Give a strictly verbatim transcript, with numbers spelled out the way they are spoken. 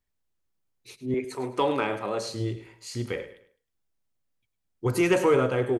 你从东南跑到西西北。我之前在佛罗里达待过，